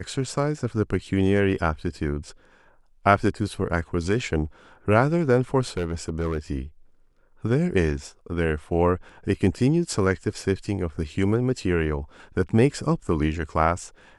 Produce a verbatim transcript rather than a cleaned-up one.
exercise of the pecuniary aptitudes, aptitudes for acquisition rather than for serviceability. There is, therefore, a continued selective sifting of the human material that makes up the leisure class,